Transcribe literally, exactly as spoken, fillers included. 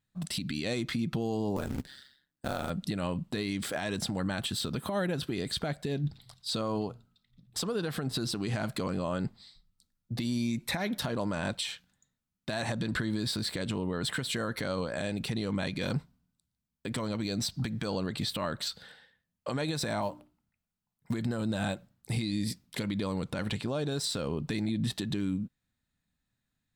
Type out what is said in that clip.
T B A people, and uh, you know, they've added some more matches to the card as we expected. So some of the differences that we have going on, the tag title match that had been previously scheduled, where it was Chris Jericho and Kenny Omega going up against Big Bill and Ricky Starks. Omega's out. We've known that he's going to be dealing with diverticulitis, so they needed to do